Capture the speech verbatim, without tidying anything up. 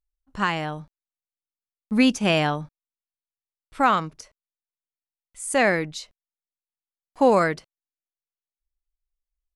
pile, retail, prompt, surge, horde.